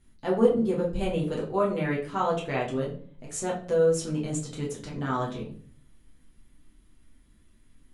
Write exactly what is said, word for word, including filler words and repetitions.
I wouldn't give a penny for the ordinary college graduate, except those from the Institutes of Technology.